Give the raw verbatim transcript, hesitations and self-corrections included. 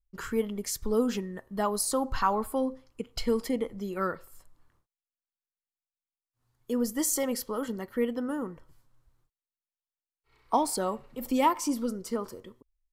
created an explosion that was so powerful it tilted the Earth. It was this same explosion that created the moon. Also, if the axis wasn't tilted,